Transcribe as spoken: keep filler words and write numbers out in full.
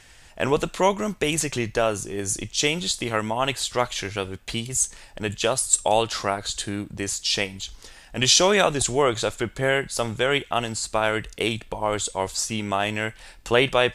And what the program basically does is it changes the harmonic structure of a piece and adjusts all tracks to this change. And to show you how this works, I've prepared some very uninspired eight bars of C minor played by a